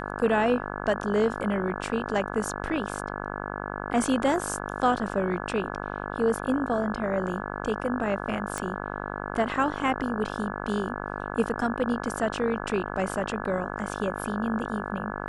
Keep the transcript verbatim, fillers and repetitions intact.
could I but live in a retreat like this priest. As he thus thought of a retreat, he was involuntarily taken by a fancy that how happy would he be if accompanied to such a retreat by such a girl as he had seen in the evening,